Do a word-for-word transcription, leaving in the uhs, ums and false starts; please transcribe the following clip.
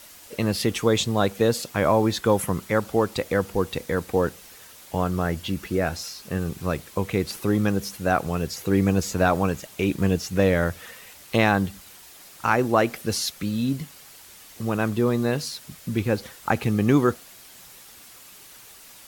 in a situation like this, I always go from airport to airport to airport on my G P S. And like, okay, it's three minutes to that one. It's three minutes to that one. It's eight minutes there. And I like the speed when I'm doing this because I can maneuver